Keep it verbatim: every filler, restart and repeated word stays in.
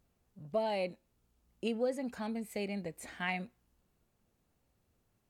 but it wasn't compensating the time